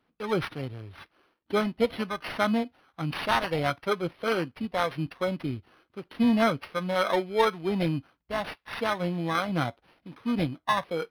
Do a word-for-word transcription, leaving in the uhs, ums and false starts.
Illustrators. Join Picture Book Summit on Saturday, October third, two thousand twenty, for keynotes from their award-winning, best-selling lineup, including author